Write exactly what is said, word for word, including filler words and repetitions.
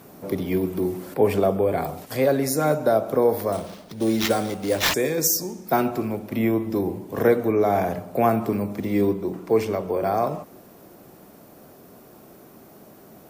período pós-laboral. Realizada a prova do exame de acesso, tanto no período regular quanto no período pós-laboral,